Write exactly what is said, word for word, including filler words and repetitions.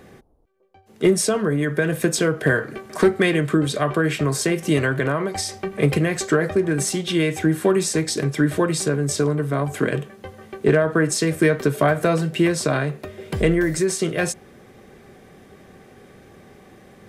In summary, your benefits are apparent. ClickMate improves operational safety and ergonomics and connects directly to the C G A three forty-six and three forty-seven cylinder valve thread. It operates safely up to five thousand P S I, and your existing S